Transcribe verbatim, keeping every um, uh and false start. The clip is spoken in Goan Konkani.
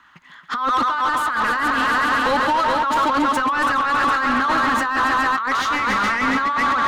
हांव तुका आतां सांगलां न्ही ओप्पो फोन जवळ जवळ नऊ हजार आठशे णव्याण्णव